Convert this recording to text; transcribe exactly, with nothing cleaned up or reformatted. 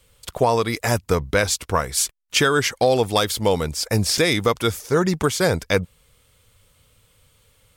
Quality at the best price. Cherish all of life's moments and save up to thirty percent at